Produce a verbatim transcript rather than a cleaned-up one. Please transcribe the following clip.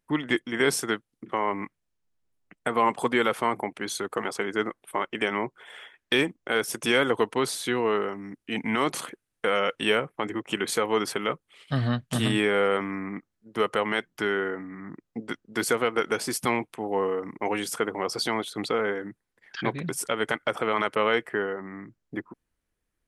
Cool. L'idée, l'idée, c'est de euh, avoir un produit à la fin qu'on puisse commercialiser, enfin, idéalement. Et euh, cette I A, elle repose sur euh, une autre euh, I A, enfin, du coup, qui est le cerveau de celle-là, Mhm, mhm. qui euh, doit permettre de, de, de servir d'a- d'assistant pour euh, enregistrer des conversations, des choses comme ça. Et Très donc, bien. avec un- à travers un appareil que, euh, du coup,